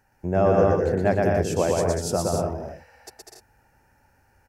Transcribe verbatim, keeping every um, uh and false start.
Know that you're connected to Schweitzer in some way.